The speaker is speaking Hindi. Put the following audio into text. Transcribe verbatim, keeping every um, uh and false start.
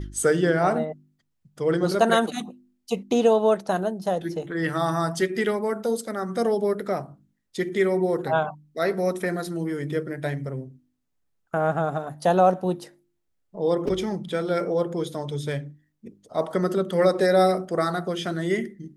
सही है यार। अरे थोड़ी उसका मतलब। नाम शायद चिट्टी रोबोट था ना शायद से। चिट्टी, हाँ हाँ, चिट्टी रोबोट तो उसका नाम था रोबोट का। चिट्टी रोबोट। हाँ भाई बहुत फेमस मूवी हुई थी अपने टाइम पर वो। हाँ हाँ हाँ, चल और पूछ। और पूछूं, चल और पूछता हूँ तुझसे। आपका मतलब थोड़ा तेरा पुराना क्वेश्चन है ये।